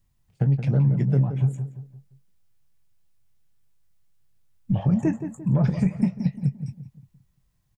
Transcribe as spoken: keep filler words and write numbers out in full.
فاهم الكلام جدا وهتحس. ما هو انت ما